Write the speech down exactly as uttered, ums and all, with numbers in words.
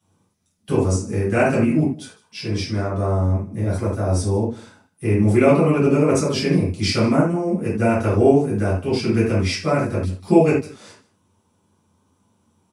טוב, אז דעת המיעוט שנשמעה בהחלטה הזו, מובילה אותנו לדבר על הצד השני, כי שמענו את דעת הרוב, את דעתו של בית המשפט, את הביקורת